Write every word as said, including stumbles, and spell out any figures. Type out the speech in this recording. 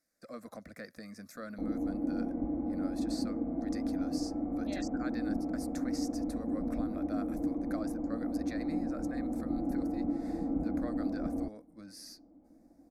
to overcomplicate things and throw in a movement that, you know, is just so ridiculous. But yeah. just adding a, a twist to a rope climb like that, I thought the guys that programmed, was it Jamie? Is that his name from Filthy? That programmed it, I thought was